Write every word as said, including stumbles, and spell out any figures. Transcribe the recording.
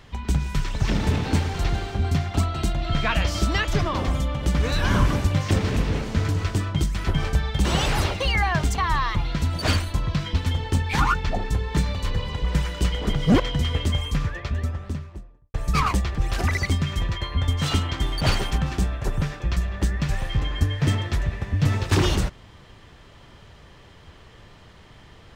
Gotta snatch them all! It's hero time!